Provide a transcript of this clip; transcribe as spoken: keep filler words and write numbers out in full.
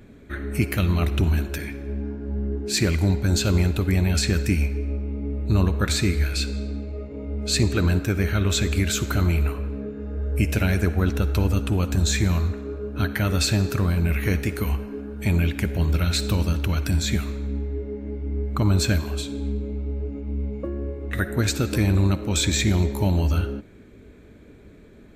y calmar tu mente. Si algún pensamiento viene hacia ti, no lo persigas. Simplemente déjalo seguir su camino y trae de vuelta toda tu atención a cada centro energético en el que pondrás toda tu atención. Comencemos. Recuéstate en una posición cómoda